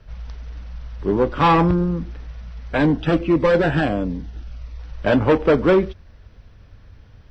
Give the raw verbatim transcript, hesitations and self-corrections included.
We will come and take you by the hand and hope the great